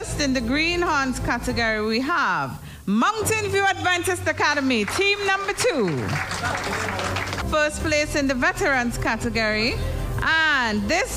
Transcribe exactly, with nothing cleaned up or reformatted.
In the greenhorns category, we have Mountain View Adventist Academy, team number two. First place in the veterans category. And this